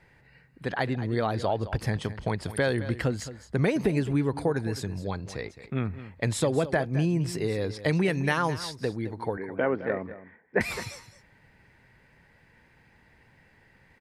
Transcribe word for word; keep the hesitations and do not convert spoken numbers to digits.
that I didn't realize all the potential points of failure, because the main thing is we recorded this in one take. Mm. And so what that means is, and we announced that we recorded it. That was dumb.